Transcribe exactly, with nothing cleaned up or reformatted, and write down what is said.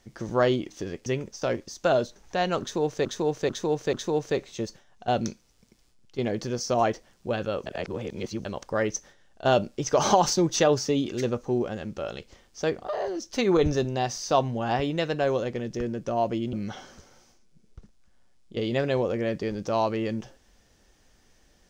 great for the so Spurs, their next four fix four fix four fix four fixtures, um, you know, to decide whether they're hitting if you them upgrades. Um, he's got Arsenal, Chelsea, Liverpool, and then Burnley. So uh, there's two wins in there somewhere. You never know what they're going to do in the derby. Um, yeah, you never know what they're going to do in the derby, and